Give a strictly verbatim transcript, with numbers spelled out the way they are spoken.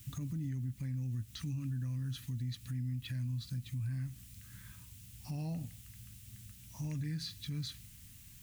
company, you'll be paying over two hundred dollars for these premium channels that you have. All, all this just